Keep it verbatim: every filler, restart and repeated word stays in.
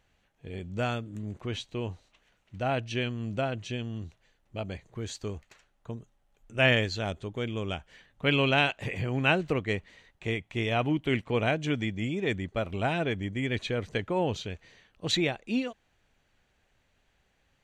eh, da questo Dagem, Dagem, vabbè, questo, com, eh, esatto, quello là, quello là è un altro che, che, che ha avuto il coraggio di dire, di parlare, di dire certe cose, ossia io